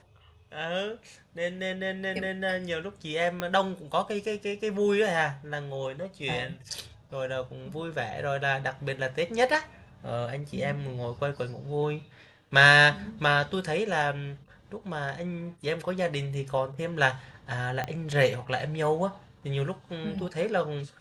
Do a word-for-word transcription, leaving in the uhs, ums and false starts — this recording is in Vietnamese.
Ừ, nên nên nên nên, Em nên ờ, nhiều lúc chị em đông cũng có cái cái cái cái vui đó à, là ngồi nói à, chuyện rồi là cũng vui vẻ, rồi là đặc biệt là Tết nhất á, ờ, anh chị em ngồi quây quần cũng vui. Mà mà tôi thấy là lúc mà anh chị em có gia đình thì còn thêm là à, là anh rể hoặc là em dâu á, thì nhiều lúc ừ, tôi thấy là